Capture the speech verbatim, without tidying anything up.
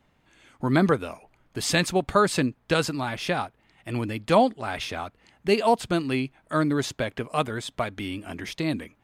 Remember, though, the sensible person doesn't lash out, and when they don't lash out, they ultimately earn the respect of others by being understanding.